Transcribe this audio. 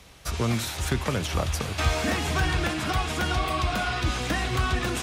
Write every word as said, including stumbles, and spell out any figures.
und für College-Schlagzeug.